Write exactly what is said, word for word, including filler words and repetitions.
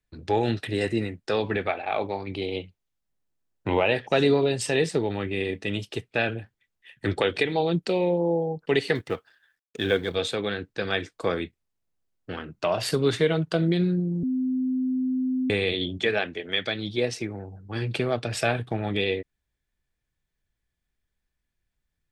boom, que ya tienen todo preparado, como que igual es cuático pensar eso, como que tenéis que estar en cualquier momento, por ejemplo, lo que pasó con el tema del COVID. Bueno, todos se pusieron también, eh, y yo también me paniqué así como, bueno, ¿qué va a pasar? Como que